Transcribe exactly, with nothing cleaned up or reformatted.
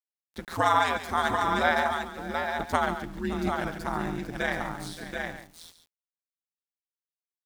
to cry, a time to laugh, a time to grieve, and a time to dance.